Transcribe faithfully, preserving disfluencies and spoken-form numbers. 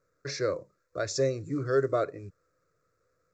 show by saying you heard about in